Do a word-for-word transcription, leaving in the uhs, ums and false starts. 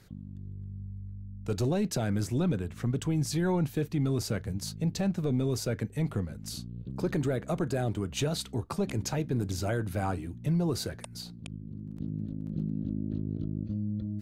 The delay time is limited from between zero and fifty milliseconds in tenth of a millisecond increments. Click and drag up or down to adjust, or click and type in the desired value in milliseconds.